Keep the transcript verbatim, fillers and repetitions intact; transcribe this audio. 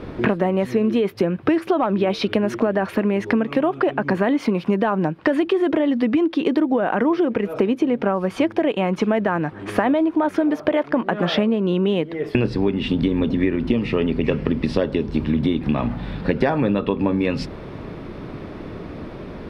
Оправдание своим действиям. По их словам, ящики на складах с армейской маркировкой оказались у них недавно. Казаки забрали дубинки и другое оружие у представителей правого сектора и антимайдана. Сами они к массовым беспорядкам отношения не имеют. На сегодняшний день мотивируют тем, что они хотят приписать этих людей к нам. Хотя мы на тот момент